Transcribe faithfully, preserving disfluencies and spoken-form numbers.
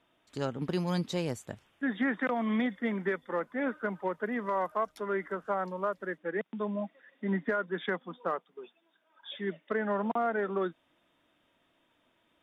În primul rând, ce este? Deci este un meeting de protest împotriva faptului că s-a anulat referendumul inițiat de șeful statului. Și, prin urmare,